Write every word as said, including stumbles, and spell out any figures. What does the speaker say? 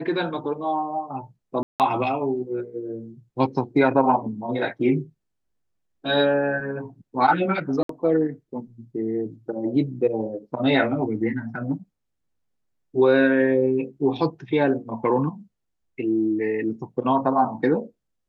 كده المكرونه طلعها بقى وتصفيها طبعا من الميه اكيد. أه وعلى ما اتذكر كنت بجيب صينيه بقى وبدهنها سمنه و- واحط فيها المكرونه اللي اللي صفيناها طبعا وكده.